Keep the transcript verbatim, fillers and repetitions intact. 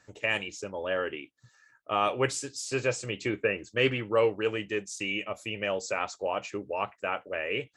uncanny similarity, uh, which suggests to me two things. Maybe Roe really did see a female Sasquatch who walked that way,